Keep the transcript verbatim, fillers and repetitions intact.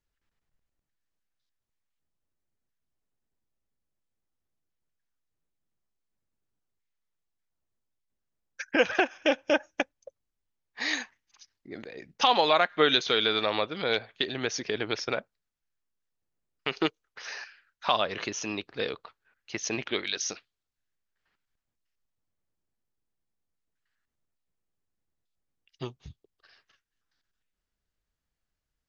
Tam olarak böyle söyledin ama değil mi? Kelimesi kelimesine. Hayır, kesinlikle yok. Kesinlikle öylesin. Hı.